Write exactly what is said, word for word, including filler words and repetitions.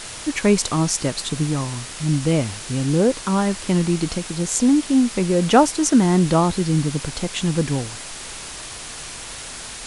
retraced our steps to the yard, and there the alert eye of Kennedy detected a slinking figure just as a man darted into the protection of a doorway.